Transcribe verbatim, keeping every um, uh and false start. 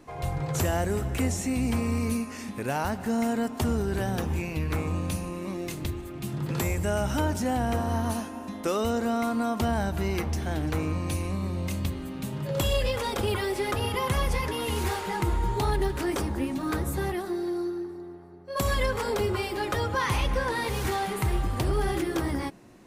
चारु केसी रागर तुरागिणी निद हजा तोर नबाबी ठाणी मन खोजी प्रेम आसर मोर भूमि में गटो पाए